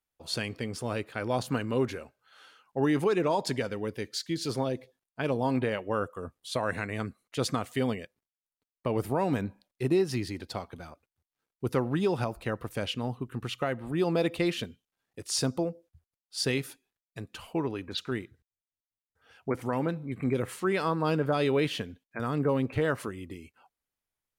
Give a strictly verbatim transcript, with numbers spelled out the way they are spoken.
saying things like, I lost my mojo. Or we avoid it altogether with excuses like, I had a long day at work, or sorry, honey, I'm just not feeling it. But with Roman, it is easy to talk about. With a real healthcare professional who can prescribe real medication. It's simple, safe, and totally discreet. With Roman, you can get a free online evaluation and ongoing care for E D,